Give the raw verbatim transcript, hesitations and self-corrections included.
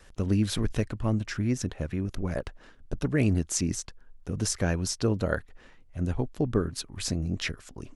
The leaves were thick upon the trees and heavy with wet, but the rain had ceased, though the sky was still dark, and the hopeful birds were singing cheerfully.